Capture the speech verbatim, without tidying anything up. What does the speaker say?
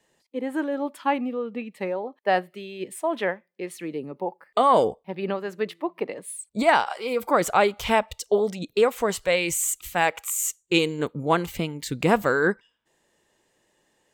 It is a little tiny little detail that the soldier is reading a book. Oh. Have you noticed which book it is? Yeah, of course. I kept all the Air Force Base facts in one thing together.